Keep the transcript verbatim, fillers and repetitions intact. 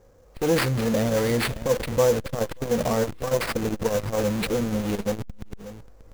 Citizens in areas affected by the typhoon are advised to leave their homes immediately.